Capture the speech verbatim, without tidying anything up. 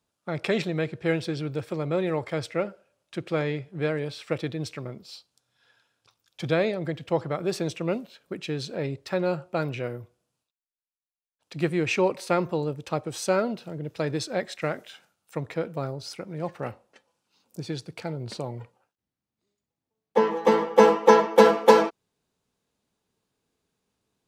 I occasionally make appearances with the Philharmonia Orchestra to play various fretted instruments. Today I'm going to talk about this instrument, which is a tenor banjo. To give you a short sample of the type of sound, I'm going to play this extract from Kurt Weill's Threepenny Opera. This is the Canon Song.